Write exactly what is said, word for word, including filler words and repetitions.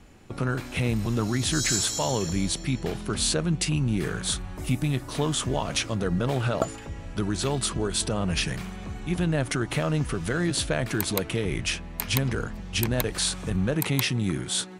opener came when the researchers followed these people for seventeen years, keeping a close watch on their mental health. The results were astonishing. Even after accounting for various factors like age, gender, genetics, and medication use,